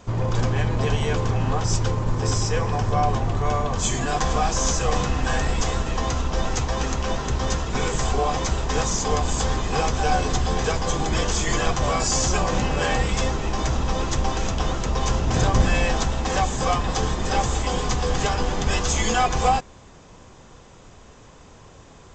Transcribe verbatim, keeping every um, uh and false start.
Même derrière ton masque, tes cernes en parlent encore. Tu n'as pas sommeil. Le froid, la soif, la dalle, t'as tout mais tu n'as pas sommeil. Ta mère, ta femme, ta fille, ta... mais tu n'as pas